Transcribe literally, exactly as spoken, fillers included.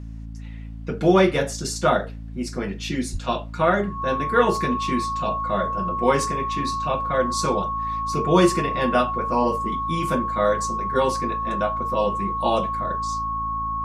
The boy gets to start. He's going to choose the top card, then the girl's going to choose the top card, then the boy's going to choose the top card, and so on. So the boy's going to end up with all of the even cards, and the girl's going to end up with all of the odd cards.